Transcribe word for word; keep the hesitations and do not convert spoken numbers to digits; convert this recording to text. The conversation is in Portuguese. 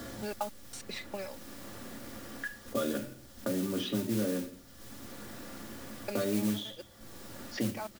dar um com ele. Olha, aí uma excelente ideia. Aí, mas... Sim. Ficava